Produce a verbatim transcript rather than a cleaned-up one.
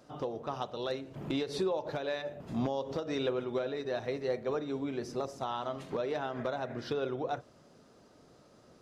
uu ka hadlay iyo sidoo kale mootadii laba lugaaleyda ahayd ee gabar iyo wiil isla saaran waayahan baraha bulshada lagu